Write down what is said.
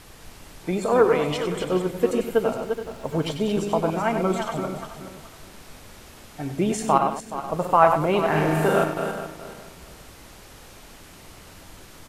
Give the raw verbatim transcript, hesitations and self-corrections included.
These are arranged into over thirty phyla, of which these are the nine most common. And these five are the five main animal phyla.